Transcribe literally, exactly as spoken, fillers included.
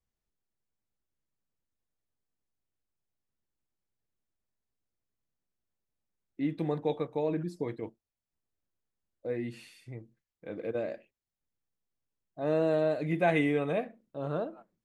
E tomando Coca-Cola e biscoito. Aí, era, ah, Guitar Hero, né? Aham.